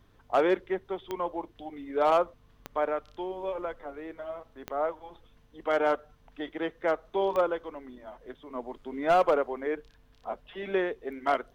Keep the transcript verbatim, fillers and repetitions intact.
a ver que esto es una oportunidad para toda la cadena de pagos y para que crezca toda la economía. Es una oportunidad para poner a Chile en marcha.